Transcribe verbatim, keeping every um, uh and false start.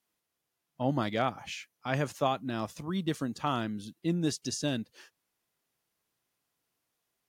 Oh my gosh. I have thought now three different times in this descent